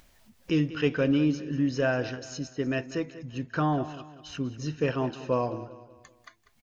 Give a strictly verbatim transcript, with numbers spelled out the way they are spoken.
Il préconise l'usage systématique du camphre sous différentes formes.